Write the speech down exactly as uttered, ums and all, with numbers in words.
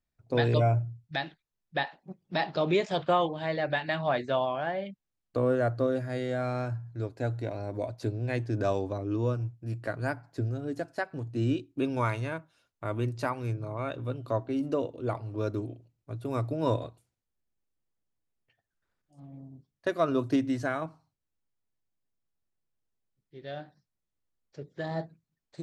Bạn Tôi có à, bạn bạn bạn có biết thật không hay là bạn đang hỏi dò đấy? tôi là tôi hay à, luộc theo kiểu là bỏ trứng ngay từ đầu vào luôn, thì cảm giác trứng nó hơi chắc chắc một tí bên ngoài nhá, và bên trong thì nó lại vẫn có cái độ lỏng vừa đủ, nói chung là cũng ổn. Ừ, Thế còn luộc thịt thì sao? thì đó, thực ra